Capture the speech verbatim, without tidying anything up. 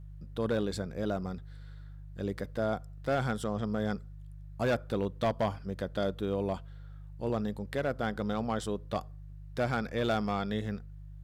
todellisen elämän. Eli tämähän se on se meidän ajattelutapa, mikä täytyy olla, olla niin kuin kerätäänkö me omaisuutta tähän elämään, niihin